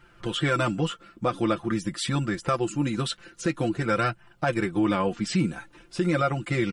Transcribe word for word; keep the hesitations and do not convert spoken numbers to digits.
Posean ambos bajo la jurisdicción de Estados Unidos, se congelará, agregó la oficina. Señalaron que el